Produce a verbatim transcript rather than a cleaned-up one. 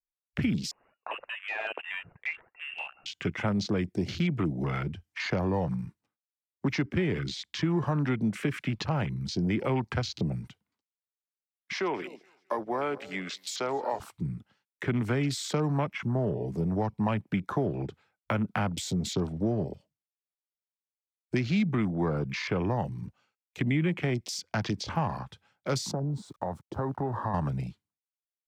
peace. To translate the Hebrew word shalom, which appears two hundred fifty times in the Old Testament. Surely, a word used so often conveys so much more than what might be called an absence of war. The Hebrew word shalom communicates at its heart a sense of total harmony.